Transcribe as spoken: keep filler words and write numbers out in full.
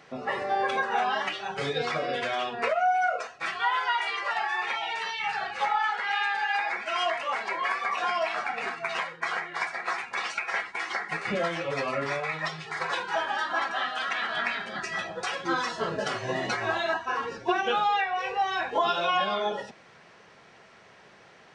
We just shut it down. Carrying a watermelon. One more, one more, one more.